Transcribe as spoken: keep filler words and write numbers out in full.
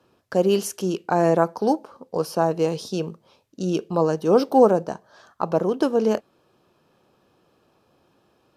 Карельский аэроклуб «Осавиахим» и молодежь города оборудовали